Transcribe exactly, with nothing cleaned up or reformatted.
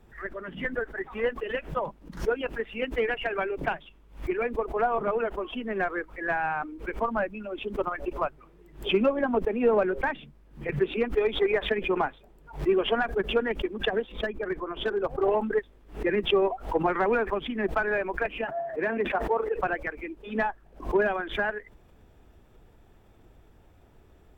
reconociendo al presidente electo, y hoy es presidente gracias al balotaje, que lo ha incorporado Raúl Alfonsín en la, en la reforma de mil novecientos noventa y cuatro. Si no hubiéramos tenido balotaje, el presidente hoy sería Sergio Massa. Digo, son las cuestiones que muchas veces hay que reconocer de los prohombres que han hecho, como el Raúl Alfonsín, el padre de la democracia, grandes aportes para que Argentina pueda avanzar